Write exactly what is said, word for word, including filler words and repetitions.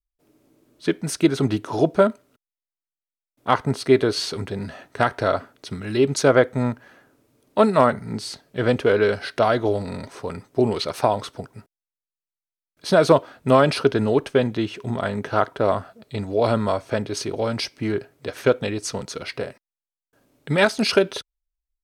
Siebtens geht es um die Gruppe. Achtens geht es um den Charakter zum Leben zu erwecken. Und neuntens eventuelle Steigerungen von Bonus-Erfahrungspunkten. Es sind also neun Schritte notwendig, um einen Charakter in Warhammer Fantasy Rollenspiel der vierten Edition zu erstellen. Im ersten Schritt